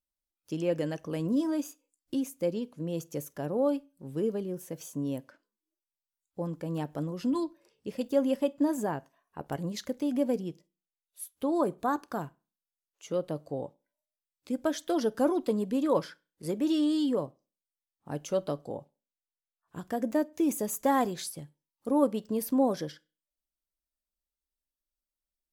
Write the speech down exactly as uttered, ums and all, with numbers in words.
Телега наклонилась, и старик вместе с корой вывалился в снег. Он коня понужнул и хотел ехать назад, а парнишка-то и говорит: «Стой, папка!» «Чё тако?» «Ты по что же кору-то не берешь? Забери ее!» «А чё тако?» «А когда ты состаришься, робить не сможешь,